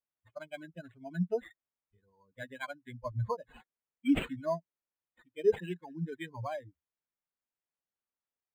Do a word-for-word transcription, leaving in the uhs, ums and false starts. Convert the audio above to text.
francamente en esos momentos, pero ya llegarán tiempos mejores. Y si no, si queréis seguir con Windows diez Mobile